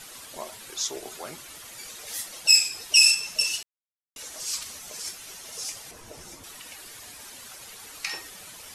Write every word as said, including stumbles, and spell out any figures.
Well, it sort of went.